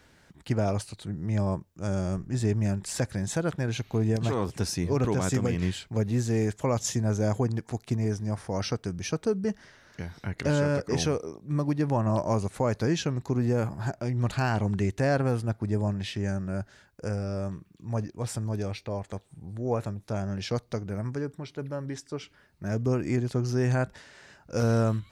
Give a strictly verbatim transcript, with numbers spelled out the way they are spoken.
kiválasztod, hogy mi a, uh, izé, milyen szekrény szeretnél, és akkor ugye meg, oda teszi, oda teszi vagy, én is. Vagy izé, falat színezel, hogy fog kinézni a fal, stb. stb. Yeah, uh, és a, meg ugye van a, az a fajta is, amikor ugye úgymond három dé terveznek, ugye van is ilyen uh, magy, azt hiszem magyar startup volt, amit talán el is adtak, de nem vagyok most ebben biztos, mert ebből írjatok zé hát. Uh,